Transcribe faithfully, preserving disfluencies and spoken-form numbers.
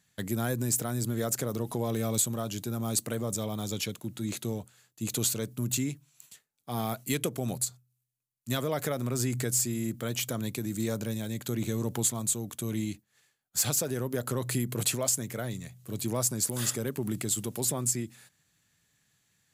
Tak na jednej strane sme viackrát rokovali, ale som rád, že teda ma aj sprevádzala na začiatku týchto, týchto stretnutí. A je to pomoc. Mňa veľakrát mrzí, keď si prečítam niekedy vyjadrenia niektorých europoslancov, ktorí v zásade robia kroky proti vlastnej krajine, proti vlastnej Slovenskej republike. Sú to poslanci